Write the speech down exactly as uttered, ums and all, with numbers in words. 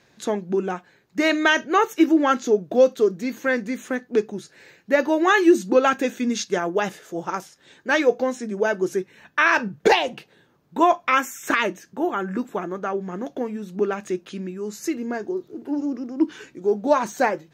Tongbola. They might not even want to go to different, different kpekus. They go want use Gbola to finish their wife for us. Now you can see the wife go say, I beg, go outside, go and look for another woman. No can use Gbola to kill me. You'll see the man go, you go go outside.